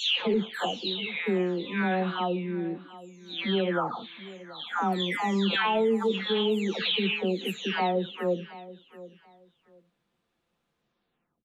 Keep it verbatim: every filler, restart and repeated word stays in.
case study to know how you really are. Um, and I would really appreciate if you guys would